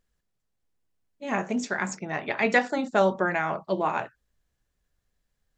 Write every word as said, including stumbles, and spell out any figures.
Yeah, thanks for asking that. Yeah, I definitely felt burnout a lot